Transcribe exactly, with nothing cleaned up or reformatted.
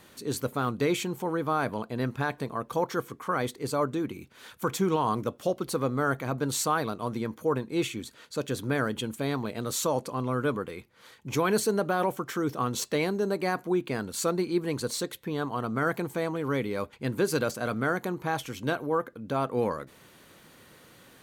is the foundation for revival, and impacting our culture for Christ is our duty. For too long, the pulpits of America have been silent on the important issues such as marriage and family and assault on our liberty. Join us in the battle for truth on Stand in the Gap Weekend, Sunday evenings at six p.m. on American Family Radio, and visit us at American Pastors Network dot org.